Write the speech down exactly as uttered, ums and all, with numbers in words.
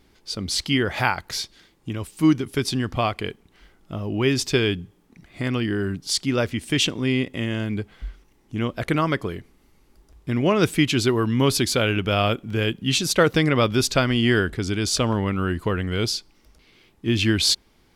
some skier hacks, you know, food that fits in your pocket, uh, ways to handle your ski life efficiently and, you know, economically. And one of the features that we're most excited about that you should start thinking about this time of year, because it is summer when we're recording this, is your